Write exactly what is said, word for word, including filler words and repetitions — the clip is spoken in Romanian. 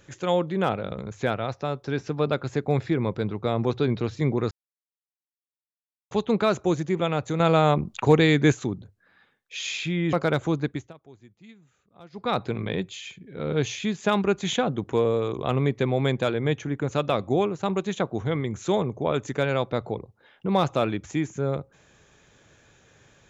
extraordinară în seara asta. Trebuie să văd dacă se confirmă, pentru că am văzut-o dintr-o singură. A fost un caz pozitiv la Naționala Coreei de Sud și cel care a fost depistat pozitiv a jucat în meci și s-a îmbrățișat după anumite momente ale meciului, când s-a dat gol, s-a îmbrățișat cu Heung-min Son, cu alții care erau pe acolo. Numai asta ar lipsi, să